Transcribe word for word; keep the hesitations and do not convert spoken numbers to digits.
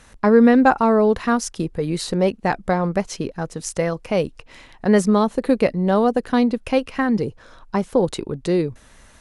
I remember our old housekeeper used to make that Brown Betty out of stale cake, and as Martha could get no other kind of cake handy, I thought it would do.